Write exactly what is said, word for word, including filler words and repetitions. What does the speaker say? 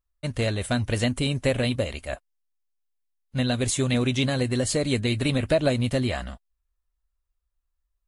alle fan presenti in terra iberica. Nella versione originale della serie Daydreamer parla in italiano.